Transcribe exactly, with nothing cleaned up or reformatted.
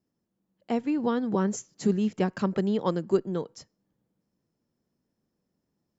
everyone wants to leave their company on a good note